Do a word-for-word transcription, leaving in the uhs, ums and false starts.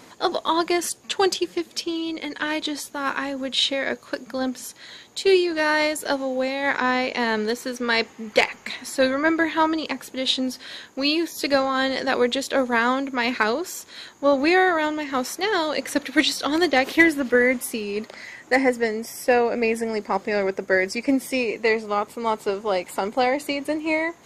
of August twenty fifteen, and I just thought I would share a quick glimpse to you guys of where I am. This is my deck. So remember how many expeditions we used to go on that were just around my house? Well, we're around my house now, except we're just on the deck. Here's the bird seed that has been so amazingly popular with the birds. You can see there's lots and lots of like sunflower seeds in here.